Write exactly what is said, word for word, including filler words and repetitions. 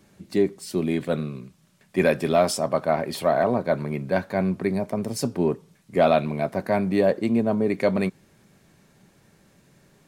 Jake Sullivan. Tidak jelas apakah Israel akan mengindahkan peringatan tersebut. Galan mengatakan dia ingin Amerika meninggalkan